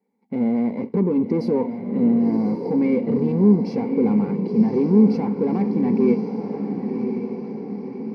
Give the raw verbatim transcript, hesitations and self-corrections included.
Ehm, è proprio inteso, ehm, come rinuncia a quella macchina, rinuncia a quella macchina che